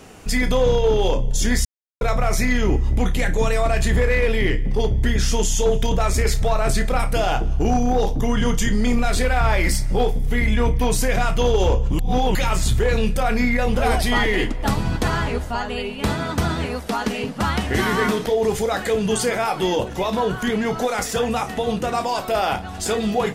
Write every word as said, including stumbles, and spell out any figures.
Se segura, Brasil, porque agora é hora de ver ele, o bicho solto das esporas de prata, o orgulho de Minas Gerais, o filho do Cerrado, Lucas Ventania Andrade. Eu falei, então tá, eu falei, aham, eu falei, vai. Ele vem no touro furacão do Cerrado, com a mão firme e o coração na ponta da bota. São oito